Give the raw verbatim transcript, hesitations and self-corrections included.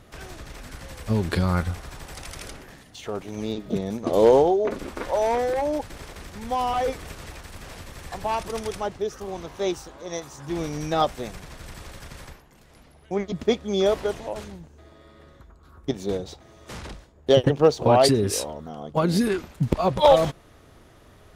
Oh god. He's charging me again. Oh! Oh! My! I'm popping him with my pistol in the face and it's doing nothing. When he picked me up, that's awesome. Get his ass. Yeah, I can press Y. Watch this. Oh, no, I can't. Watch it. Up, oh. up.